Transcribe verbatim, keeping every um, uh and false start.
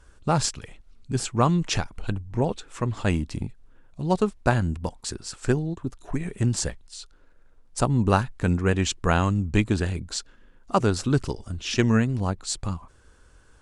Lastly, this rum chap had brought from Haiti a lot of bandboxes filled with queer insects, some black and reddish-brown, big as eggs, others little and shimmering like sparks.